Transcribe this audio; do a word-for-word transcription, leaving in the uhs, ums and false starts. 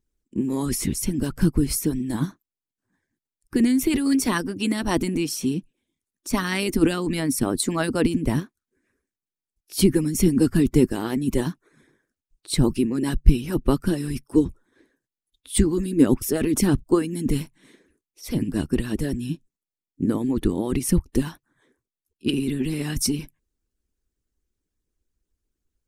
무엇을 생각하고 있었나? 그는 새로운 자극이나 받은 듯이 자아에 돌아오면서 중얼거린다. 지금은 생각할 때가 아니다. 저기 문 앞에 협박하여 있고 죽음이 멱살을 잡고 있는데 생각을 하다니 너무도 어리석다. 일을 해야지.